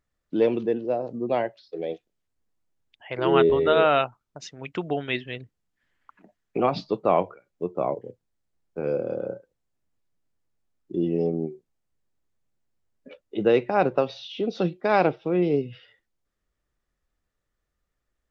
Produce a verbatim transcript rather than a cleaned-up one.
lembro deles a, do Narcos também. Ele é um ator da, assim, muito bom mesmo, ele. Nossa, total, cara, total. Né? É... E... e daí, cara, eu tava assistindo, só que, cara, foi...